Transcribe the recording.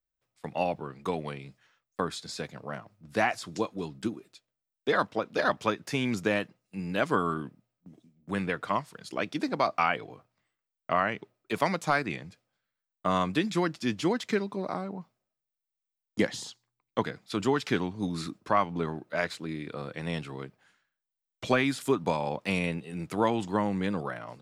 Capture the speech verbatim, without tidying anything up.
from Auburn going first and second round. That's what will do it. There are play, there are play, teams that never win their conference. Like, you think about Iowa. All right, if I'm a tight end, um, didn't George did George Kittle go to Iowa? Yes. Okay, so George Kittle, who's probably actually uh, an android, plays football and, and throws grown men around.